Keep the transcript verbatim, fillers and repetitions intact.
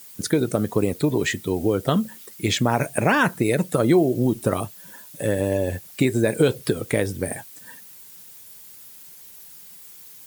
között, amikor én tudósító voltam, és már rátért a jó útra kétezer-öttől kezdve